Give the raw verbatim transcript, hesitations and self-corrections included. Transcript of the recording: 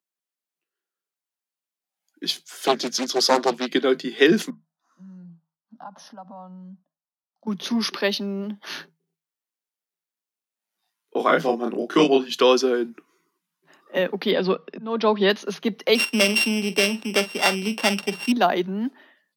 Ich fand jetzt interessanter, wie genau die helfen. Abschlappern, gut zusprechen. Auch einfach mal nur körperlich da sein. Äh, okay, also no joke jetzt, es gibt echt Menschen, die denken, dass sie an Lykanthropie leiden